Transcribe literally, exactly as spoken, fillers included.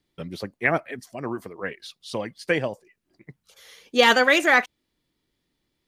I'm just like, yeah, it's fun to root for the Rays. So like, stay healthy. Yeah, the Rays are actually